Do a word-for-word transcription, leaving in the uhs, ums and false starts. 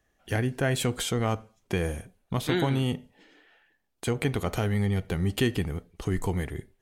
やりたい職種があって、まあ、そこに条件とかタイミングによっては未経験で飛び込める